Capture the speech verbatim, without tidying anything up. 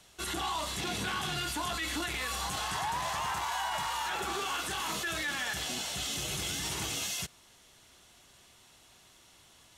It's called The Ballad of Tommy Clinton and the Raw Dog Millionaire.